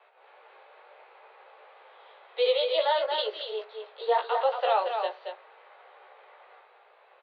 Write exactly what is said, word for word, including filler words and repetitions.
Переведи на английский. Я обосрался.